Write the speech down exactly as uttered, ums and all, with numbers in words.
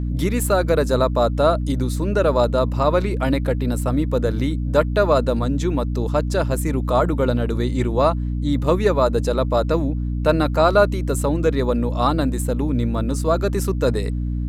ಗಿರಿಸಾಗರ ಜಲಪಾತ, ಇದು ಸುಂದರವಾದ ಭಾವಲಿ ಅಣೆಕಟ್ಟಿನ ಸಮೀಪದಲ್ಲಿ ದಟ್ಟವಾದ ಮಂಜು ಮತ್ತು ಹಚ್ಚ ಹಸಿರು ಕಾಡುಗಳ ನಡುವೆ ಇರುವ ಈ ಭವ್ಯವಾದ ಜಲಪಾತವು ತನ್ನ ಕಾಲಾತೀತ ಸೌಂದರ್ಯವನ್ನು ಆನಂದಿಸಲು ನಿಮ್ಮನ್ನು ಸ್ವಾಗತಿಸುತ್ತದೆ.